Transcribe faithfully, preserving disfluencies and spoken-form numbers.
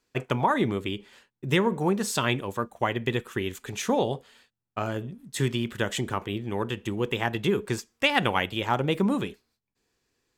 like the Mario movie, they were going to sign over quite a bit of creative control uh, to the production company in order to do what they had to do, because they had no idea how to make a movie.